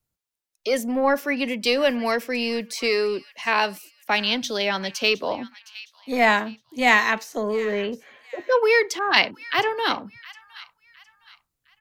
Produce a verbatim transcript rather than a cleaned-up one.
is more for you to do and more for you to have financially on the table. Yeah, yeah, absolutely. It's a weird time. I don't know.